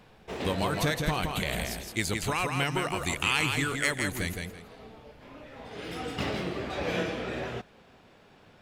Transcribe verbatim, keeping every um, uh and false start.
The Martech Podcast is a proud member of the I Hear Everything